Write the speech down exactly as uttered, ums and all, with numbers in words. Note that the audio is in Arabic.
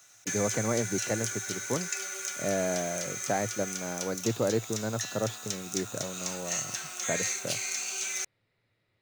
اللي هو كان واقف بيتكلم في التليفون آه ساعة لما والدته قالت له ان انا اتكرشت من البيت او ان هو مش عارف